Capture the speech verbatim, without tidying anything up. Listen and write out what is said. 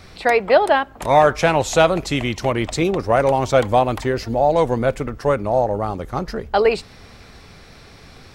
Trey, build up. Our Channel seven T V twenty team was right alongside volunteers from all over Metro Detroit and all around the country. Alicia.